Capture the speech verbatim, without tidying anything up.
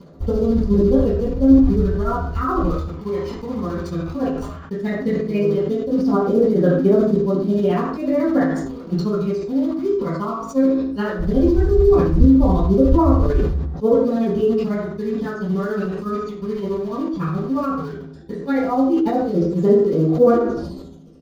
The ones who live with victims who were brought hours before a triple murder took place. Detectives say the victim saw images of Gil Deporte after their arrest and told his own resource officer that they were the ones involved in the robbery. Both men are being charged with three counts of murder in the first degree and one count of robbery. Despite all the evidence presented in court,